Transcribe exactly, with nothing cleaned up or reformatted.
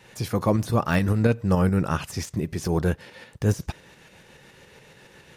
Herzlich willkommen zur hundertneunundachtzigsten Episode des